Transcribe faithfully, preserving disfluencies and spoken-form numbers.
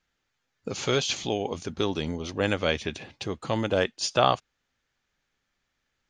The first floor of the building was renovated to accommodate staff.